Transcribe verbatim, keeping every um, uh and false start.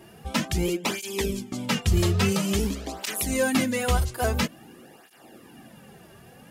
Baby, baby, sio nimewaka